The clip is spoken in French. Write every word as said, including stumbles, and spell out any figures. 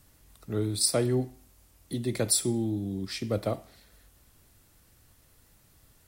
Le Saiyo Hidekatsu Shibata